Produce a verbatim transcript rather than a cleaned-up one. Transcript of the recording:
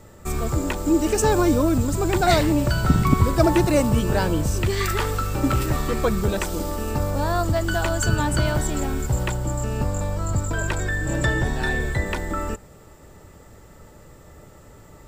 Hindi kasama yun. Mas maganda ka yun eh. Huwag ka mag-trending, promise. Yung pagdulas ko. Wow, ang ganda oh. Sumasayaw sila.